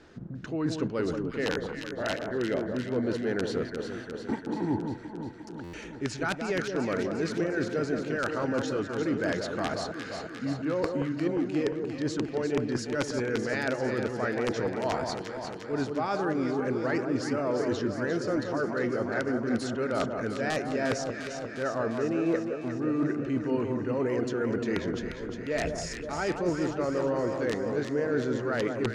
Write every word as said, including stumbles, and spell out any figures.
toys to play with. Who cares? All right, here we go. Here's what Miss Manners says. It's not the extra money. Miss Manners doesn't care how much those goodie bags cost. You don't. You didn't get disappointed, disgusted, and mad over the financial loss. What is bothering you, and rightly so, is your grandson's heartbreak of having been stood up. And that, yes, there are many rude people who don't answer invitations. Yes, I focused on the wrong thing. Miss Manners is right. If